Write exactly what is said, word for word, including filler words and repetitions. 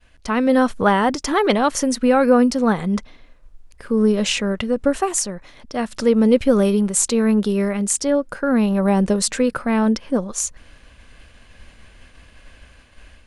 Time enough, lad, time enough, since we are going to land," coolly assured the professor, deftly manipulating the steering gear and still currying around those tree-crowned hills.